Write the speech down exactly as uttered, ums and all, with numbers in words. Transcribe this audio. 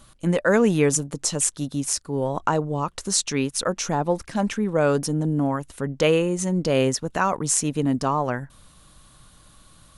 In the early years of the Tuskegee School, I walked the streets or traveled country roads in the North for days and days without receiving a dollar.